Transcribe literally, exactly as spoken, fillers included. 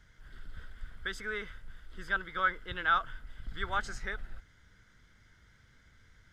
Basically, he's gonna be going in and out. If you watch his hip,